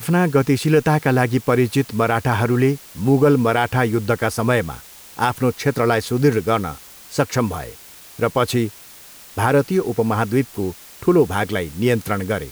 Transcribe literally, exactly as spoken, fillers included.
आफ्ना गतिशीलताका लागि परिचित मराठाहरूले मुगल मराठा युद्धका समयमा आफ्नो क्षेत्रलाई सुदृढ गर्न सक्षम भए र पछि भारतीय उपमहाद्वीपको ठुलो भागलाई नियन्त्रण गरे।